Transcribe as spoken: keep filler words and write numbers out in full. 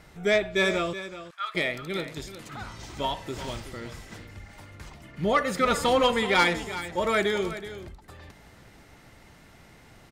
That dead elf. Okay, I'm gonna just bop this one first. Mort is gonna solo me, guys. What do I do?